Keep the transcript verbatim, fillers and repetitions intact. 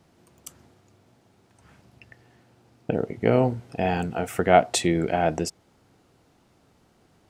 There we go, and I forgot to add this